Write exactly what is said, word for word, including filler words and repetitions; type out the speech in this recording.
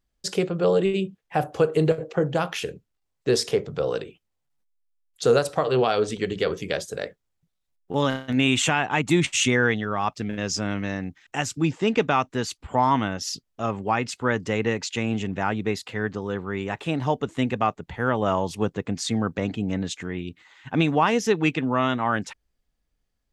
capability have put into production this capability. So that's partly why I was eager to get with you guys today. Well, Anish, I, I do share in your optimism. And as we think about this promise of widespread data exchange and value-based care delivery, I can't help but think about the parallels with the consumer banking industry. I mean, why is it we can run our entire